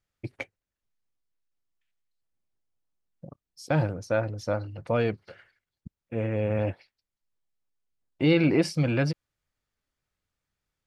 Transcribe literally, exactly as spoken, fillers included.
سهل سهل سهل طيب. آه، ايه الاسم الذي